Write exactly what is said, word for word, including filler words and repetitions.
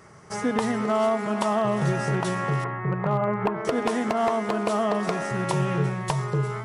विसरे नाम ना विसरे, ना विसरे नाम ना विसरे।